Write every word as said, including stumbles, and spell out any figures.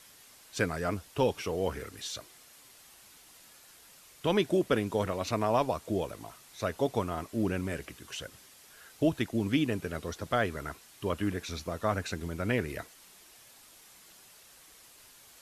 sen ajan talk show-ohjelmissa. Tommy Cooperin kohdalla sana lavakuolema sai kokonaan uuden merkityksen. Huhtikuun viidentenätoista päivänä tuhatyhdeksänsataakahdeksankymmentäneljä